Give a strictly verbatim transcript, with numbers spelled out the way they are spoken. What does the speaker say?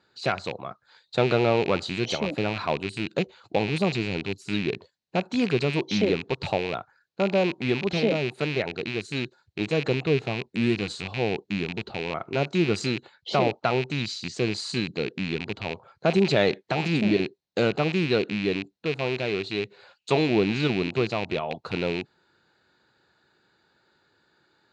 下手嘛。像刚刚婉琪就讲的是非常好，就是哎，网络上其实很多资源。那第二个叫做语言是不通啦。那当然语言不通，当是然分两个，一个是你在跟对方约的时候语言不通啦，那第二个是到是，当地洗肾室的语言不通。那听起来当地语嗯，言，呃，当地的语言对方应该有一些中文、日文对照表，可能